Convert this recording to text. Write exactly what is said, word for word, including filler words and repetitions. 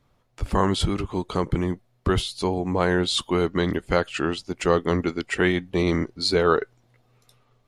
The pharmaceutical company Bristol Myers Squibb manufactures the drug under the trade name Zaret.